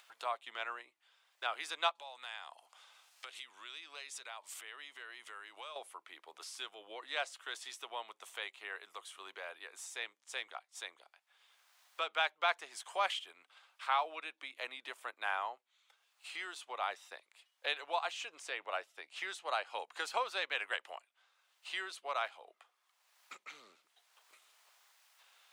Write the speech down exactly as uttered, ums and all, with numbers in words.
documentary. Now, he's a nutball now, but he really lays it out very, very, very well for people. The Civil War. Yes, Chris, he's the one with the fake hair. It looks really bad. Yeah, it's the same, same guy, same guy. But back, back to his question, how would it be any different now? Here's what I think. And, well, I shouldn't say what I think. Here's what I hope. Because Jose made a great point. Here's what I hope.